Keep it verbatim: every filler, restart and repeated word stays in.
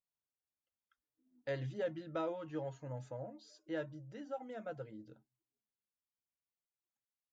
Elle vit à Bilbao durant son enfance et habite désormais à Madrid.